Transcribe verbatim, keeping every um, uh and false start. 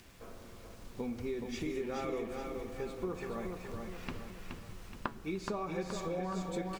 whom he had cheated out of his birthright. Esau had sworn to